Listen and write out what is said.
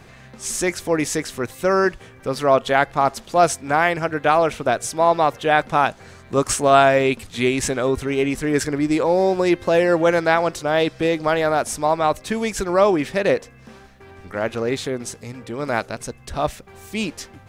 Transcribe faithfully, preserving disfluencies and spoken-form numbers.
six forty-six for third. Those are all jackpots, plus nine hundred dollars for that smallmouth jackpot. Looks like Jason oh three eighty-three is going to be the only player winning that one tonight. Big money on that smallmouth. Two weeks in a row we've hit it. Congratulations in doing that. That's a tough feat.